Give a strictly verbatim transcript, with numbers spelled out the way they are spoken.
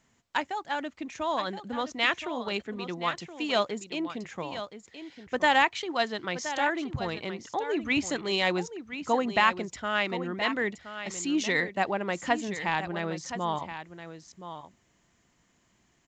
I felt out of control, and the most natural way for me to want to feel is in control. But that actually wasn't my starting point, and only recently I was going back in time and remembered a seizure that one of my cousins had when I was small.